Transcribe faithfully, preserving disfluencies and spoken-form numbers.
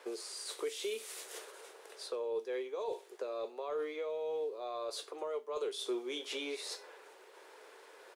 and squishy. So there you go, the Mario, uh, Super Mario Brothers, Luigi's